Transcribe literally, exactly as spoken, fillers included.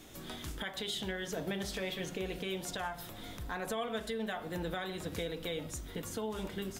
practitioners, administrators, Gaelic Games staff, and it's all about doing that within the values of Gaelic Games. It's so inclusive.